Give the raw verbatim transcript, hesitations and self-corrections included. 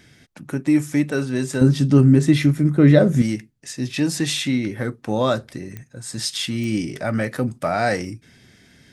O que eu tenho feito às vezes antes de dormir é assistir um filme que eu já vi. Esses dias eu assisti Harry Potter, assisti American Pie.